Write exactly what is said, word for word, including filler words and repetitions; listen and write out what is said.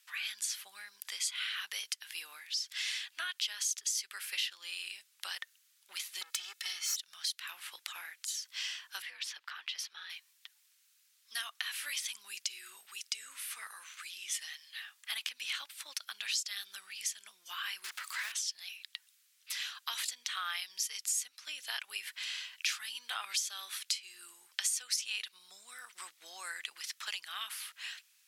transform this habit of yours, not just superficially, but with the deepest, most powerful parts of your subconscious mind. Now, everything we do, we do for a reason, and it can be helpful to understand the reason why we procrastinate. Oftentimes, it's simply that we've trained ourselves to associate more reward with putting off